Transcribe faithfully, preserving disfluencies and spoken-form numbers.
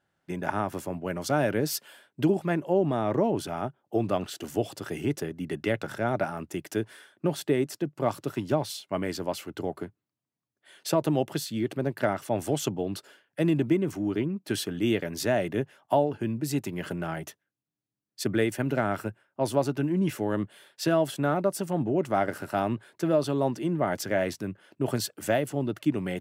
In de haven van Buenos Aires droeg mijn oma Rosa, ondanks de vochtige hitte die de dertig graden aantikte, nog steeds de prachtige jas waarmee ze was vertrokken. Ze had hem opgesierd met een kraag van vossenbont en in de binnenvoering, tussen leer en zijde, al hun bezittingen genaaid. Ze bleef hem dragen, als was het een uniform, zelfs nadat ze van boord waren gegaan, terwijl ze landinwaarts reisden, nog eens vijfhonderd kilometer